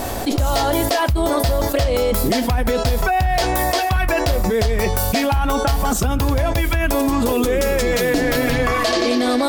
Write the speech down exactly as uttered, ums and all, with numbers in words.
Stories pra tu não sofrer. E vai ver T V, vai ver T V, e lá não tá passando eu me vendo nos rolês. E não